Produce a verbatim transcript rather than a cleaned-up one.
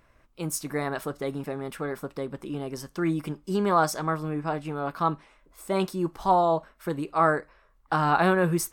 Instagram at Flipped Egg. You can find me on Twitter at Flipped Egg, but the E-Egg is a three. You can email us at marvel movie pod at gmail dot com. Thank you, Paul, for the art. Uh, I don't know who's